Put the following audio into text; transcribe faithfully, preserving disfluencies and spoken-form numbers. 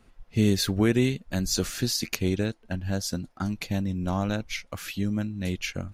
He is witty and sophisticated and has an uncanny knowledge of human nature.